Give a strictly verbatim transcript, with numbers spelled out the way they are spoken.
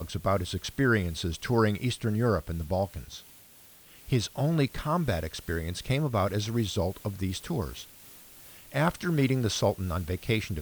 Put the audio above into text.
about his experiences touring Eastern Europe and the Balkans. His only combat experience came about as a result of these tours. After meeting the Sultan on vacation to